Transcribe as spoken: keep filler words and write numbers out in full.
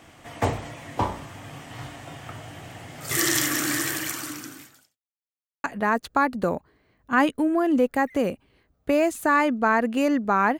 ᱨᱟᱡᱽᱯᱟᱴ ᱫᱚ ᱟᱭᱩᱢᱟᱹᱱ ᱞᱮᱠᱟᱛᱮ ᱯᱮ ᱥᱟᱭ ᱵᱟᱨᱜᱮᱞ ᱵᱟᱨ